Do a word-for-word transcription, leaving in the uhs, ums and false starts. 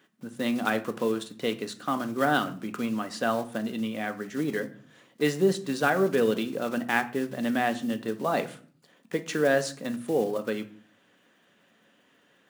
the thing I propose to take as common ground between myself and any average reader, is this desirability of an active and imaginative life, picturesque and full of a